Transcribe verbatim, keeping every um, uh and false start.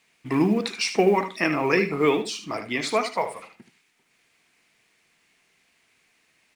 Bloed, spoar en in lege huls, mar gjin slachstoffer.